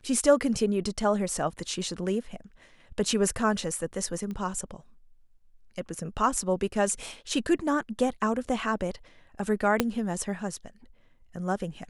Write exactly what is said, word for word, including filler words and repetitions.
She still continued to tell herself that she should leave him, but she was conscious that this was impossible. It was impossible because she could not get out of the habit of regarding him as her husband and loving him.